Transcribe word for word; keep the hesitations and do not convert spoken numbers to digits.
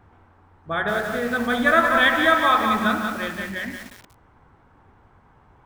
Biodiversity is a measure of variety of organisms present and